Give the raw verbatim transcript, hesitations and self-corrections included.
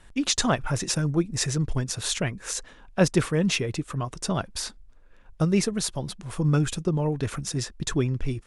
Each type has its own weaknesses and points of strengths, as differentiated from other types, and these are responsible for most of the moral differences between people.